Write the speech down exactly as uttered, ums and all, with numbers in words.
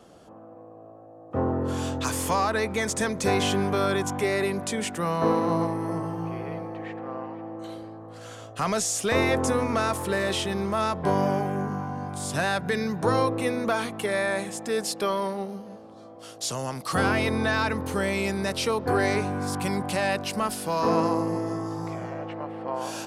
I fought against temptation, but it's getting too strong. I'm a slave to my flesh, and my bones have been broken by casted stones. So I'm crying out and praying that your grace can catch my fall.